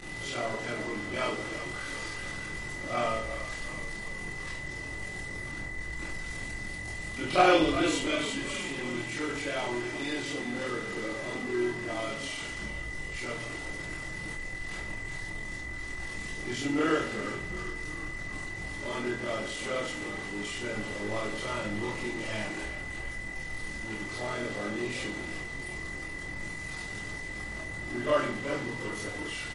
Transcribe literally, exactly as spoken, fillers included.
shower kind of where we go. Uh, the title of this message in the church hour is America Under God's Judgment. Is America under God's judgment? We spend a lot of time looking at the decline of our nation regarding biblical things.